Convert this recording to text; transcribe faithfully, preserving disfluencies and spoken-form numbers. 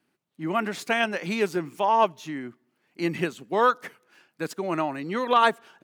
You understand that He has involved you in His work that's going on in your life